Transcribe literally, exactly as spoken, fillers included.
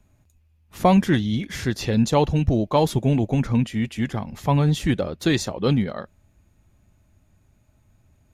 方智怡是前交通部高速公路工程局局长方恩绪的最小的女儿。